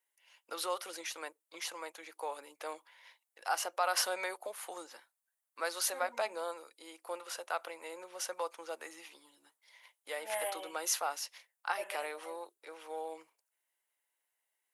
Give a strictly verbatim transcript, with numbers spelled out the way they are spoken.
nos outros instrumentos, instrumentos de corda. Então, a separação é meio confusa. Mas você uhum. vai pegando e quando você tá aprendendo, você bota uns adesivinhos, né? E aí fica é. tudo mais fácil. Ai, é cara, eu vou, eu vou